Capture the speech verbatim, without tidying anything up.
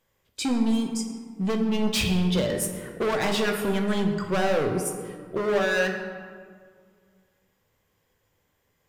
to meet the new changes, or as your family grows, or